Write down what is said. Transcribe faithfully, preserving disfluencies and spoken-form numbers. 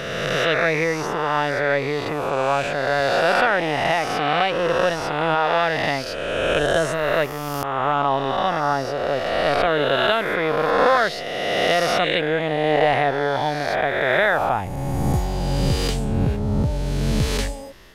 like right here, you see the lines are right here too for the washer and dryer. So that's already in hex, so you might need to put in some new hot water tanks, but it doesn't look like run all new plumbing lines. Like that's already been done for you, but of course, that is something you're going to need to have your home inspector verify.